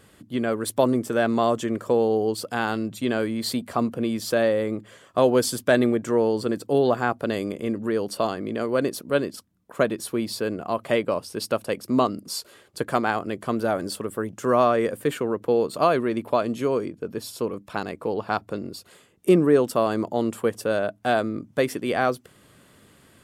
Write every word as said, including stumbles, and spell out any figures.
you know, responding to their margin calls, and, you know, you see companies saying, oh, we're suspending withdrawals, and it's all happening in real time. You know, when it's when it's Credit Suisse and Archegos, this stuff takes months to come out, and it comes out in sort of very dry official reports. I really quite enjoy that this sort of panic all happens in real time on Twitter, um, basically as